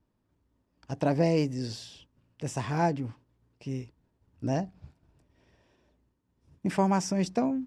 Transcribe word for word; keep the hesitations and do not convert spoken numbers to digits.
através dos, dessa rádio, que, né? Informações tão